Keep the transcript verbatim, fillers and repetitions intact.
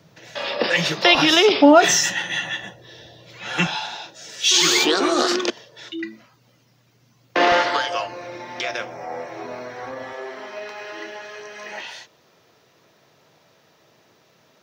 Thank you, boss. Thank you, Lee. What? Sure. Lego, get him.